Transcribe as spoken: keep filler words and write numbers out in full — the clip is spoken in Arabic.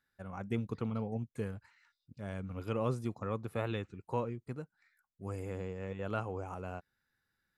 كانوا معديين من كتر ما انا قمت آه، من غير قصدي، وكان رد فعل تلقائي وكده. ويا لهوي على